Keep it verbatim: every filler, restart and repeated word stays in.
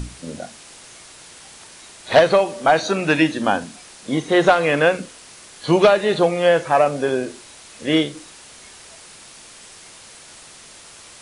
있습니다. 계속 말씀드리지만 이 세상에는 두 가지 종류의 사람들이